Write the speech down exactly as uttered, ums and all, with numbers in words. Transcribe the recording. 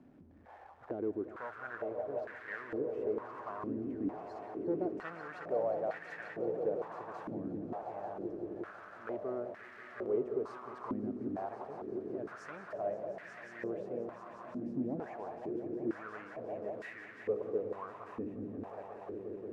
Got over twelve hundred acres of heirloom shaped fallen trees. So about ten years ago, I got moved up to this farm, and labor wage was, was going up dramatically. At the same time, we were seeing some water shortages. We really needed to look for more efficient